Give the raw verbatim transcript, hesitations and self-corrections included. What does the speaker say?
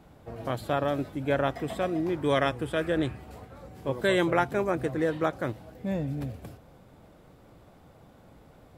Pasaran tiga ratusan, ini dua ratus aja nih. Oke, yang belakang Bang, kita lihat belakang. Nih, nih.